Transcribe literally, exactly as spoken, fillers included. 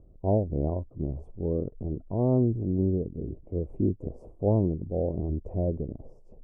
All the alchemists were in arms immediately to refute this formidable antagonist.